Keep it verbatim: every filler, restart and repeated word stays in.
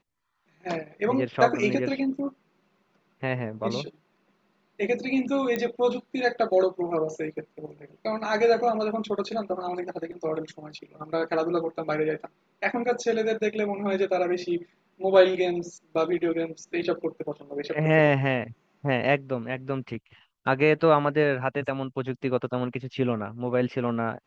হ্যাঁ, এবং নিজের শখ দেখো এই নিজের ক্ষেত্রে কিন্তু হ্যাঁ, হ্যাঁ, বলো। নিশ্চয়ই এক্ষেত্রে কিন্তু এই যে প্রযুক্তির একটা বড় প্রভাব আছে এই ক্ষেত্রে বলতে গেলে। কারণ আগে দেখো আমরা যখন ছোট ছিলাম তখন আমাদের হাতে কিন্তু অঢেল সময় ছিল, আমরা খেলাধুলা করতাম, বাইরে যেতাম। এখনকার ছেলেদের দেখলে মনে হয় যে তারা বেশি মোবাইল গেমস বা ভিডিও গেমস এইসব করতে পছন্দ করে, এইসব খেলতে হ্যাঁ, পছন্দ হ্যাঁ, করে। হ্যাঁ, একদম একদম ঠিক। আগে তো আমাদের হাতে তেমন প্রযুক্তিগত তেমন কিছু ছিল না, মোবাইল ছিল না,